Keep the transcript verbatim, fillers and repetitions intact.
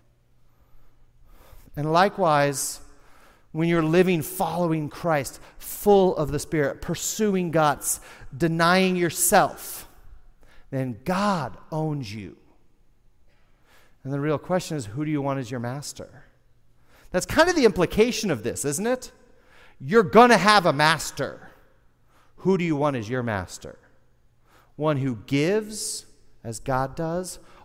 And likewise, when you're living following Christ, full of the Spirit, pursuing God's, denying yourself, then God owns you. And the real question is, who do you want as your master? That's kind of the implication of this, isn't it? You're going to have a master. Who do you want as your master? One who gives, as God does,